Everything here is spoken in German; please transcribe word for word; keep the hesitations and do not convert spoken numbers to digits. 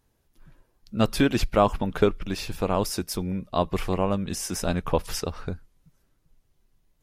Natürlich braucht man körperliche Voraussetzungen, aber vor allem ist es eine Kopfsache.